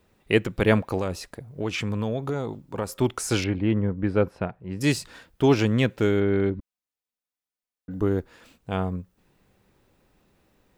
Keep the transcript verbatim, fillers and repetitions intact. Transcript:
Это прям классика. Очень много растут, к сожалению, без отца. И здесь тоже нет, э, как бы, ам